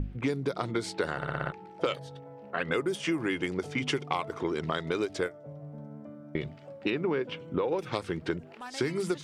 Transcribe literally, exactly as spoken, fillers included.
begin to understand. First, I noticed you reading the featured article in my military, in which Lord Huffington sings the